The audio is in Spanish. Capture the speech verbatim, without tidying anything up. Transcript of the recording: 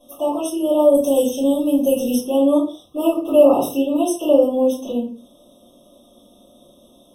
Está considerado tradicionalmente cristiano, no hay pruebas firmes que lo demuestren.